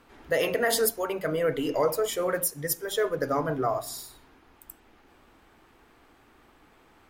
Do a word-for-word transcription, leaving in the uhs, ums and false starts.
The international sporting community also showed its displeasure with the government laws.